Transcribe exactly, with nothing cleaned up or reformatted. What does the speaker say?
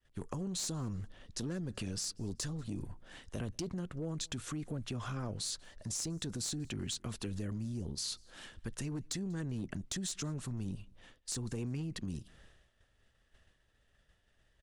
Your own son, Telemachus, will tell you that I did not want to frequent your house and sing to the suitors after their meals, but they were too many and too strong for me, so they made me.